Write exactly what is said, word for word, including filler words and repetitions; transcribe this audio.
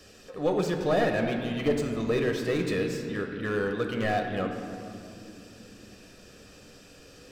What was your plan? I mean, you, you get to the later stages, you're you're looking at, you know,